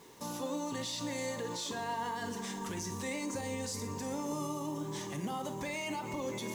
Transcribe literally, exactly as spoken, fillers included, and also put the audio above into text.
Foolish little child, crazy things I used to do, and all the pain I put you